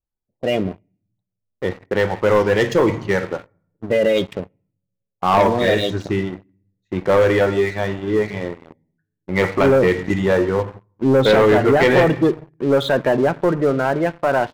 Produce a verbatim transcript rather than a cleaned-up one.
extremo, Extremo, pero derecha o izquierda. derecho, Ah, ok, extremo eso derecho. sí, sí cabería bien ahí en el, en el Lo, plantel, diría yo. lo Pero yo creo sacarías que por, de- Yu- lo sacarías por John Arias para